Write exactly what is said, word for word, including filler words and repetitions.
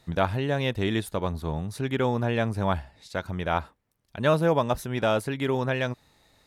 한량의 데일리 수다 방송 슬기로운 한량 생활 시작합니다. 안녕하세요. 반갑습니다. 슬기로운 한량